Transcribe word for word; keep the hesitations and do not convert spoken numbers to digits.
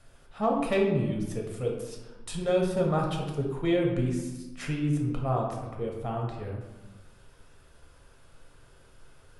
How came you, said Fritz, to know so much of the queer beasts, trees, and plants that we have found here?